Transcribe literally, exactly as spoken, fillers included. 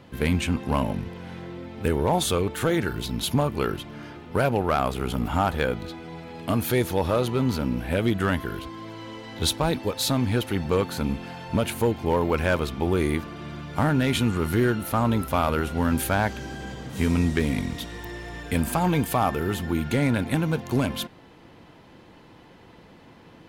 of ancient Rome. They were also traitors and smugglers, rabble-rousers and hotheads, unfaithful husbands and heavy drinkers. Despite what some history books and much folklore would have us believe, our nation's revered founding fathers were in fact human beings. In Founding Fathers, we gain an intimate glimpse